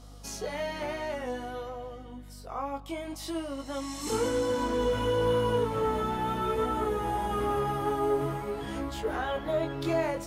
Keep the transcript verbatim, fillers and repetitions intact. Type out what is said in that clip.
Talking to the moon, trying to get